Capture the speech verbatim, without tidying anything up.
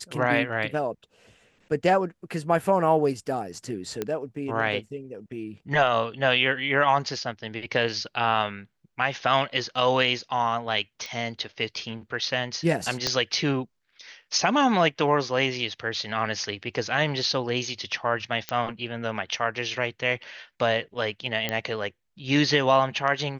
can right, be right. developed. But that would, because my phone always dies too, so that would be another right. thing that would be. No, no, you're you're onto something because um my phone is always on like ten to fifteen percent. Yes, I'm just like too. Somehow I'm like the world's laziest person, honestly, because I'm just so lazy to charge my phone, even though my charger's right there. But like you know, and I could like use it while I'm charging,